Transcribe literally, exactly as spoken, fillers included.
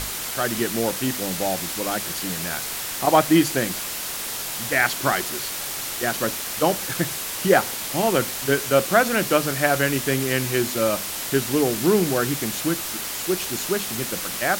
try to get more people involved is what I can see in that. How about these things? Gas prices. Gas prices. Don't, yeah, oh, the, the, the president doesn't have anything in his uh, his little room where he can switch switch the switch to get the gas